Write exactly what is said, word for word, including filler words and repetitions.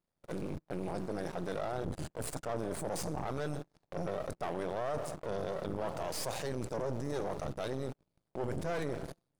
المهدمة لحد الآن، افتقاد لفرص العمل، التعويضات، الواقع الصحي المتردي، الواقع التعليمي. وبالتالي